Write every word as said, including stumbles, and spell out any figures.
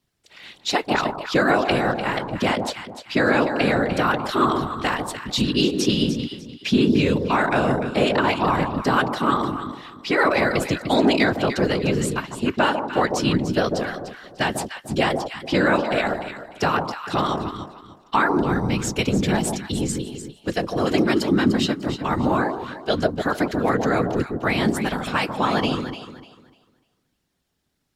Check out Puro Air at get puro air dot com. That's G E T P U R O A I R dot com. Puro Air is the only air filter that uses a HEPA fourteen filter. That's get puro air dot com. Armoire makes getting dressed easy. With a clothing rental membership from Armoire, build the perfect wardrobe with brands that are high quality